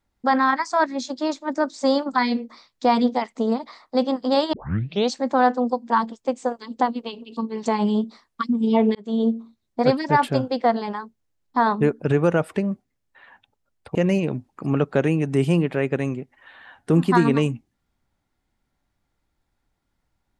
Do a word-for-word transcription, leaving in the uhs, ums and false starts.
बनारस और ऋषिकेश मतलब same vibe carry करती है। लेकिन यही है, ऋषिकेश में थोड़ा तुमको प्राकृतिक सुंदरता भी देखने को मिल जाएगी, पहाड़, नदी, रिवर अच्छा अच्छा। राफ्टिंग भी कर लेना। हाँ। रि, रिवर राफ्टिंग या नहीं, मतलब करेंगे, देखेंगे, ट्राई करेंगे। तुम की हाँ थी कि हाँ। नहीं?